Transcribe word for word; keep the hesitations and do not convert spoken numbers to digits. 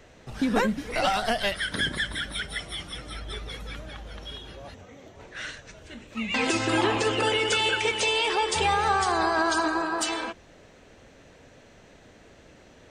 देखते हो क्या